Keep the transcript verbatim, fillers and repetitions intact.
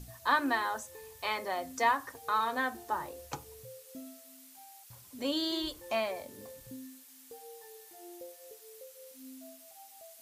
a mouse, and a duck on a bike. The end.